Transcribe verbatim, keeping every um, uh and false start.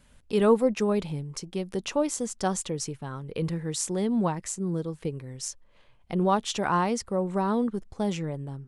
It overjoyed him to give the choicest dusters he found into her slim, waxen little fingers, and watched her eyes grow round with pleasure in them.